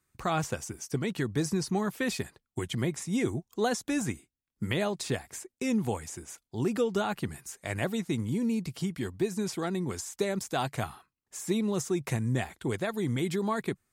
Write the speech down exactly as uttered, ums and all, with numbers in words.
processes to make your business more efficient, which makes you less busy. Mail checks, invoices, legal documents, and everything you need to keep your business running with Stamps dot com. Seamlessly connect with every major market.